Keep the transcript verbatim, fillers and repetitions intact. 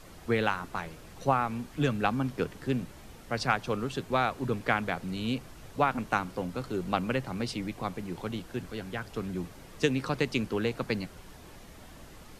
เวลาไปความเหลื่อมล้ำมันเกิดขึ้นประชาชนรู้สึกว่าอุดมการณ์แบบนี้ว่ากันตามตรงก็คือมันไม่ได้ทำให้ชีวิตความเป็นอยู่เขาดีขึ้นเขายังยากจนอยู่ซึ่งนี่ข้อเท็จจริงตัวเลขก็เป็นอย่าง